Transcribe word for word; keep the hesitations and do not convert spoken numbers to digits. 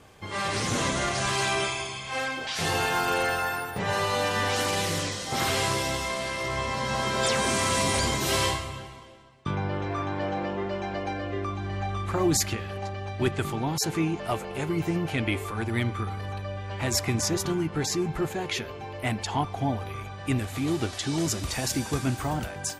ProsKit, with the philosophy of everything can be further improved, has consistently pursued perfection and top quality in the field of tools and test equipment products